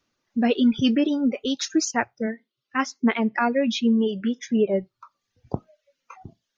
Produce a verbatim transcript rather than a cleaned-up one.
By inhibiting the H receptor, asthma and allergy may be treated.